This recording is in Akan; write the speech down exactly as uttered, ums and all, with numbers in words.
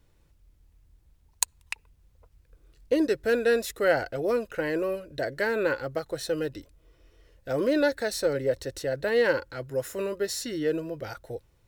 Independence Square a ɛwɔ Nkran no da Ghana abakɔsɛm adi. Elmina Castle yɛ tete adan a aborɔfo no besiiɛ no mu baako.